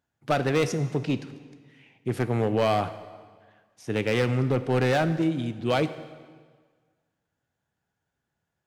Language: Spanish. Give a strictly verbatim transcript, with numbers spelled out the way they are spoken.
un par de veces, un poquito. Y fue como, wow, se le caía el mundo al pobre Andy y Dwight